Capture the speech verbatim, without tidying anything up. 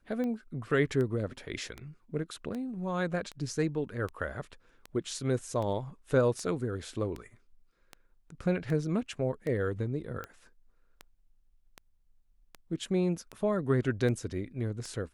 Having greater gravitation would explain why that disabled aircraft, which Smith saw, fell so very slowly. The planet has much more air than the Earth, which means far greater density near the surface.